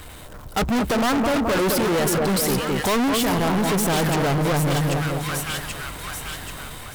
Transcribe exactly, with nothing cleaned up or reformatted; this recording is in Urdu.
اپنی تمام تر پڑوسی ریاستوں سے قومی شاہراہوں کے ساتھ جڑا ہوا ہے۔